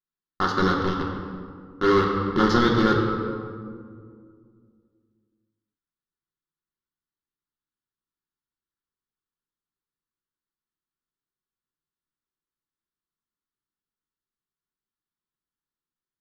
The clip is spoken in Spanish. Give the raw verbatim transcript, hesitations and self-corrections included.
hasta la costa. Pero bueno, lánzame tú la...